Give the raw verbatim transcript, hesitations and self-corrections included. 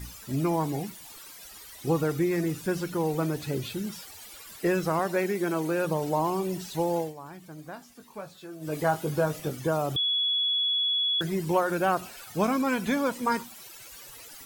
normal? Will there be any physical limitations? Is our baby going to live a long, full life? And that's the question that got the best of Dub. He blurted out, what am I going to do if my